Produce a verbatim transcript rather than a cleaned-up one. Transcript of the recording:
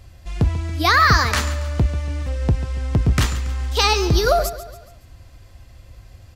Yard. Can you